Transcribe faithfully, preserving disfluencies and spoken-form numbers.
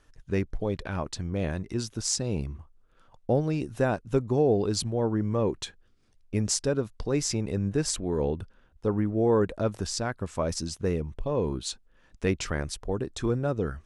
they point out to man is the same, only that the goal is more remote. Instead of placing in this world the reward of the sacrifices they impose, they transport it to another.